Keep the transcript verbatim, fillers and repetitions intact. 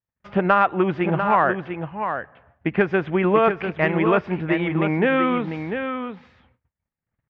to not losing to heart. Not losing heart. Because as we look as and we, we listen to the evening news,